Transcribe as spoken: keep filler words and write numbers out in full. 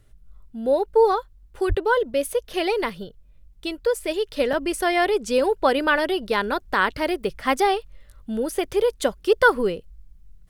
ମୋ ପୁଅ ଫୁଟବଲ ବେଶୀ ଖେଳେ ନାହିଁ, କିନ୍ତୁ ସେହି ଖେଳ ବିଷୟରେ ଯେଉଁ ପରିମାଣରେ ଜ୍ଞାନ ତା'ଠାରେ ଦେଖାଯାଏ, ମୁଁ ସେଥିରେ ଚକିତ ହୁଏ।